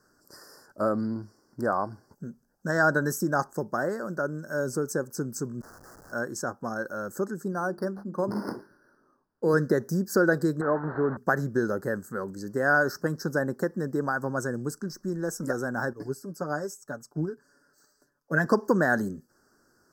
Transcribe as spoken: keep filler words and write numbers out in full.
Ähm, ja. Naja, dann ist die Nacht vorbei und dann äh, soll es ja zum, zum äh, ich sag mal, äh, Viertelfinalkämpfen kommen. Und der Dieb soll dann gegen irgend so einen Bodybuilder kämpfen irgendwie so. Der sprengt schon seine Ketten, indem er einfach mal seine Muskeln spielen lässt und ja. da seine halbe Rüstung zerreißt. Ganz cool. Und dann kommt der Merlin.